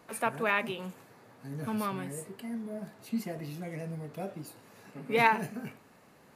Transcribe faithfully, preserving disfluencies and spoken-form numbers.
Stopped wagging. I know. Oh, Mama's. Right at the camera. She's happy she's not going to have no more puppies. Yeah.